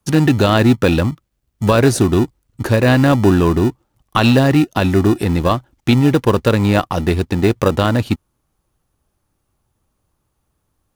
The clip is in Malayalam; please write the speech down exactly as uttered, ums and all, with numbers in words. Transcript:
പ്രസിഡന്റ് ഗാരി പെല്ലം, വരസുഡു, ഘരാന ബുള്ളോഡു, അല്ലാരി അല്ലുഡു എന്നിവ പിന്നീട് പുറത്തിറങ്ങിയ അദ്ദേഹത്തിന്റെ പ്രധാന ഹിറ്റ്